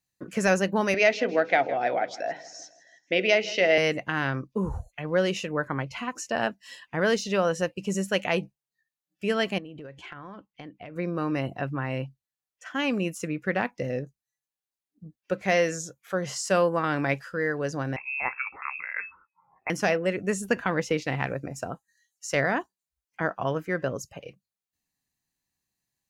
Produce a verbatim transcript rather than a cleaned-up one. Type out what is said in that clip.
because I was like, well, maybe I should work out while I watch this. Maybe I should, um, ooh, I really should work on my tax stuff. I really should do all this stuff because it's like, I feel like I need to account and every moment of my time needs to be productive because for so long, my career was one that, and so I literally, this is the conversation I had with myself. Sarah, are all of your bills paid?